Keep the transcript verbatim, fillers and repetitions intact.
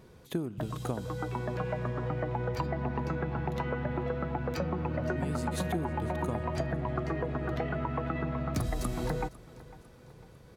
tool dot com music stool dot com